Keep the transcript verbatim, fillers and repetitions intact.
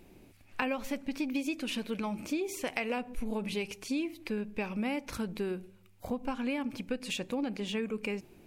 Alors cette petite visite au château de Lantis, elle a pour objectif de permettre de reparler un petit peu de ce château. On a déjà eu l'occasion